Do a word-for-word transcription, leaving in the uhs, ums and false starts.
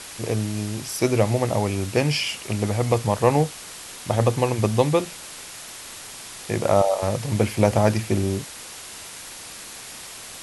الصدر عموما او البنش اللي بحب اتمرنه، بحب اتمرن بالدمبل. يبقى دمبل فلات عادي في